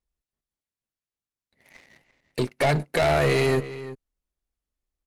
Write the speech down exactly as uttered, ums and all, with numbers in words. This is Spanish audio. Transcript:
El canca es